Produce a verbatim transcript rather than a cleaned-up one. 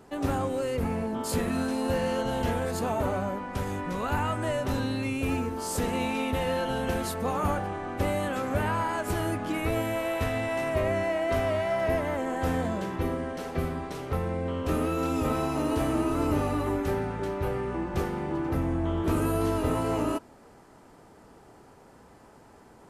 My way to Eleanor's heart. No, I'll never leave Saint Eleanor's Park. And I rise again. Ooh, ooh.